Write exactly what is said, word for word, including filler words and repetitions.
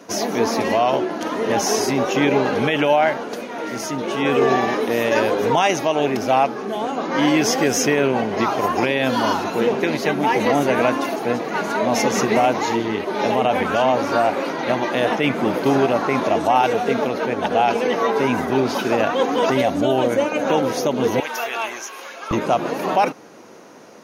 Esse festival, é, se sentiram melhor, se sentiram é, mais valorizados e esqueceram de problemas, de coisa. Então isso é muito bom, é gratificante. Nossa cidade é maravilhosa, é, é, tem cultura, tem trabalho, tem prosperidade, tem indústria, tem amor. Então estamos muito felizes de estar participando.